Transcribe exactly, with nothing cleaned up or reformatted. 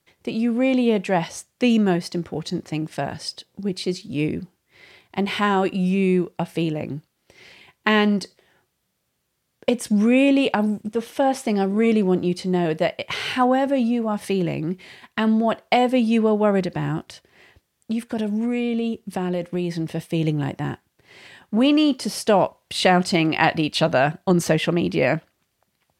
that you really address the most important thing first, which is you and how you are feeling. And it's really, um, the first thing I really want you to know that however you are feeling and whatever you are worried about, you've got a really valid reason for feeling like that. We need to stop shouting at each other on social media